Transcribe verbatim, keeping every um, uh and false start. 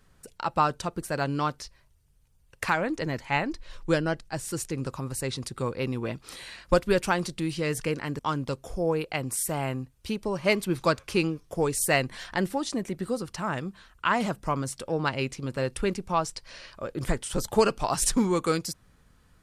about topics that are not current and at hand, we are not assisting the conversation to go anywhere. What we are trying to do here is gain under on the Khoi and San people. Hence, we've got King Khoi San. Unfortunately, because of time, I have promised all my A-teamers that at twenty past, or in fact, it was quarter past, we were going to